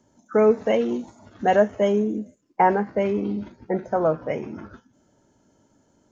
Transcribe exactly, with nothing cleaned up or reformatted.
prophase, metaphase, anaphase, and telophase.